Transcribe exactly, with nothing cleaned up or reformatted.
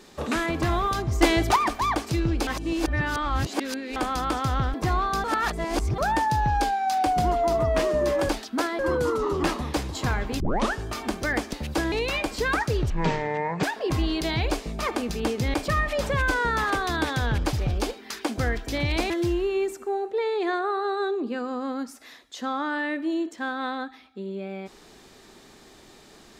My dog says to my brush to dog says my Charby bird Charby happy birthday happy birthday Charby day birthday feliz cumpleaños Charvita yeah